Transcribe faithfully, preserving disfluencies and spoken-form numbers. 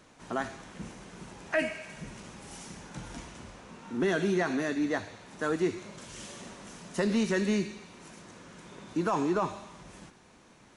来，哎，没有力量，没有力量，再回去，前踢前踢，移动移动。